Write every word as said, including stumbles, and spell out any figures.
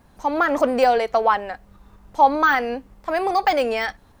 เพราะมันคนเดียวเลยตะวันอะเพราะมันทำให้มึงต้องเป็นอย่างเงี้ย